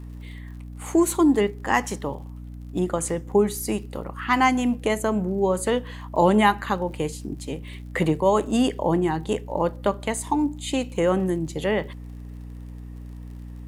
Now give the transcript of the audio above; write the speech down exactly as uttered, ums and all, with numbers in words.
후손들까지도 이것을 볼 수 있도록 하나님께서 무엇을 언약하고 계신지, 그리고 이 언약이 어떻게 성취되었는지를